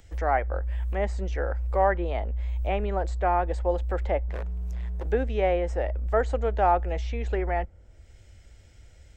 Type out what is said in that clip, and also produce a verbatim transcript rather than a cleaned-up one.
driver, messenger, guardian, ambulance dog, as well as protector. The Bouvier is a versatile dog and is usually around